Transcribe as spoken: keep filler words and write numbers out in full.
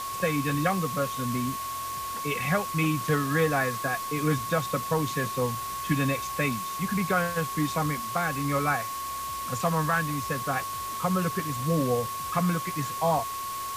stage and the younger version of me, it helped me to realize that it was just a process of to the next stage. You could be going through something bad in your life and someone randomly says like, come and look at this wall, or come and look at this art,